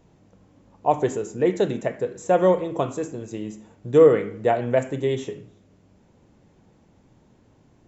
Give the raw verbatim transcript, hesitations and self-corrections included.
Officers later detected several inconsistencies during their investigation.